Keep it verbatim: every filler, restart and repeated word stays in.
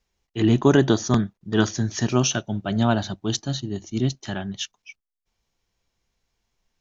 el eco retozón de los cencerros acompañaba las apuestas y decires charanescos.